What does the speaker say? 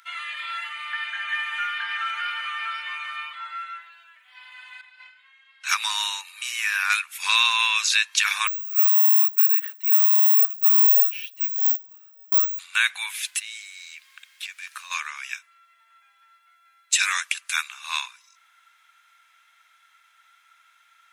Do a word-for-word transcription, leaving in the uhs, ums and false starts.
تمامی الفاظ جهان را در اختیار داشتیم و آن نگفتیم که به کار آید، چرا که تنهایی.